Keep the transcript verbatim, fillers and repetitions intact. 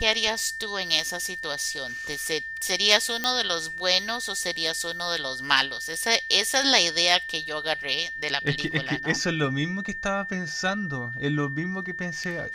¿qué harías tú en esa situación? ¿Te, se, ¿Serías uno de los buenos o serías uno de los malos? Esa, esa es la idea que yo agarré de la Es que, es película, que ¿no? eso es lo mismo que estaba pensando, es lo mismo que pensé